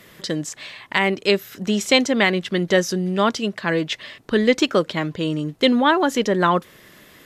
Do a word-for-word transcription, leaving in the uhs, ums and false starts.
And if the centre management does not encourage political campaigning, then why was it allowed?